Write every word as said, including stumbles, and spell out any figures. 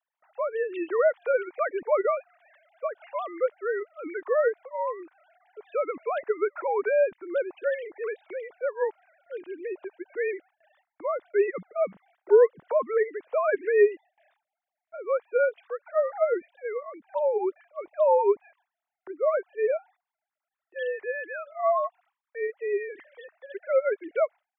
Funny is your episode of the Psychic Podcast. Like fun mystery and the great song. The southern flank of the cold air is the Mediterranean glistening several hundred meters between my feet above brook bubbling beside me. As I search for a co-host who I'm told, I'm told, resides here. It is, oh, it is, it's the co-host himself.